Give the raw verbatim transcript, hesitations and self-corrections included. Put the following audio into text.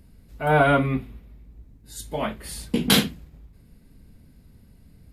Um, spikes.